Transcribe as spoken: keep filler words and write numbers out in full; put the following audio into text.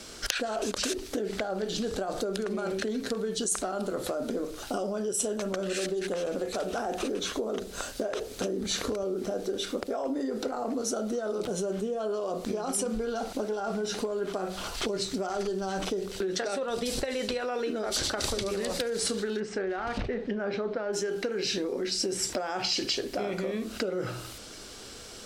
Talvez me tratou o Martim como de Sandra, Fábio. Aonde você não vai ver cantar a escola, a escola, a escola. Eu me pravo za delo, za delo. Ja sam bila u glavnoj školi pa poštovali nake. Čak su roditelji djelali kako je bilo? Roditelji su bili seljaki i naš otac je tržio, už se sprašiće tako. Tr.